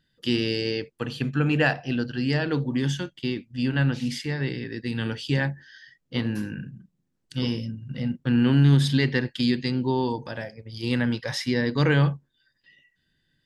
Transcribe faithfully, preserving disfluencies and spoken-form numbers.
Que, por ejemplo, mira, el otro día lo curioso es que vi una noticia de, de tecnología en, en, en- en un newsletter que yo tengo para que me lleguen a mi casilla de correo.